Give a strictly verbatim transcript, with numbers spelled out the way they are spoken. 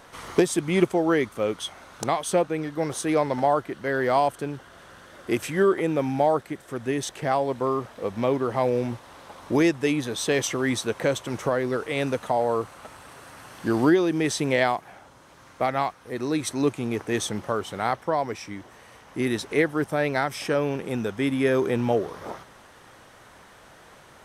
This is a beautiful rig, folks. Not something you're going to see on the market very often. If you're in the market for this caliber of motorhome with these accessories, the custom trailer and the car, you're really missing out by not at least looking at this in person. I promise you, it is everything I've shown in the video and more.